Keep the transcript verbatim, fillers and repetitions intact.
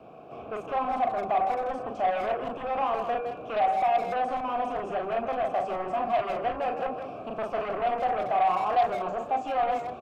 Es que vamos a contar con un escuchadero itinerante que va a estar dos semanas inicialmente en la estación San Javier del metro y posteriormente rotará a las demás estaciones